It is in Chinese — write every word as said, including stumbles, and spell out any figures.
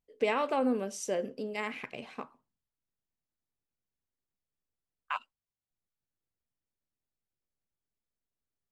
不要到那么深，应该还好。